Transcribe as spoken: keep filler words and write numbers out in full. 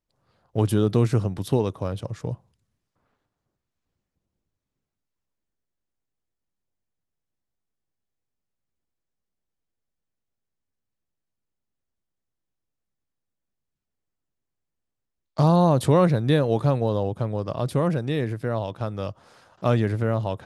我觉得都是很不错的科幻小说。啊，球状闪电我看过的，我看过的啊，球状闪电也是非常好看的，啊，也是非常好看